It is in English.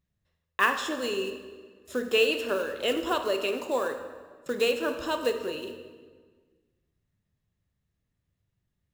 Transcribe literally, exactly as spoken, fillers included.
actually forgave her in public, in court, forgave her publicly,